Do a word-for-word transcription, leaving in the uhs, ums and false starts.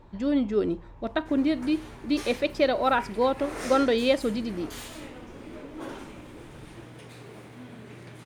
joni joni o takkodirɗi ɗi e feccere oras goto gonɗo yeeso ɗiɗi ɗi